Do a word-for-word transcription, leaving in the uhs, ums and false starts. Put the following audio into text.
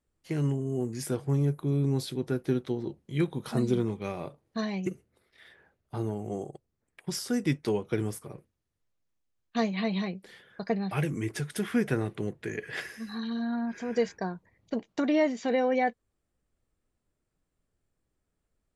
あの、実際翻訳の仕事やってるとよく感じるはい。のが、はい。あの、ポストエディットわかりますか？はい、はい、はい。わかります。あれめちゃくちゃ増えたなと思って。ああ、そうですか。と、とりあえずそれをやっ